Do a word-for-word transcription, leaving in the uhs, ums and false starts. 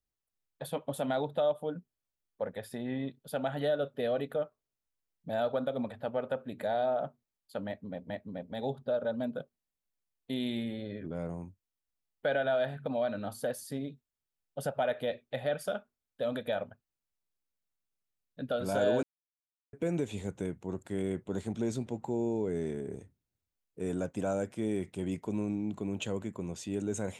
Eso, o sea, me ha gustado full, porque sí, o sea, más allá de lo teórico, me he dado cuenta como que esta parte aplicada, o sea, me, me, me, me me gusta realmente. Y, Claro. pero a la vez es como, bueno, no sé si, o sea, para que ejerza, tengo que quedarme. Claro, Entonces, bueno, depende, fíjate, porque, por ejemplo, es un poco eh, eh, la tirada que, que vi con un, con un chavo que conocí, él es